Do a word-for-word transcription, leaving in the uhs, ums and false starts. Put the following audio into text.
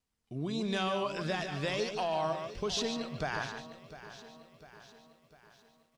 We know that they are pushing back